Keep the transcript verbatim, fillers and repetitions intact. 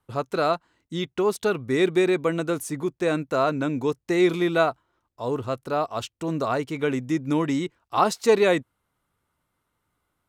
ಅವ್ರ್ ಹತ್ರ ಈ ಟೋಸ್ಟರ್ ಬೇರ್ಬೇರೆ ಬಣ್ಣದಲ್ ಸಿಗುತ್ತೆ ಅಂತ ನಂಗ್ ಗೊತ್ತೇ ಇರ್ಲಿಲ್ಲ. ಅವ್ರ್ ಹತ್ರ ಅಷ್ಟೊಂದ್ ಆಯ್ಕೆಗಳ್ ಇದ್ದಿದ್ ನೋಡಿ ಆಶ್ಚರ್ಯ ಆಯ್ತು.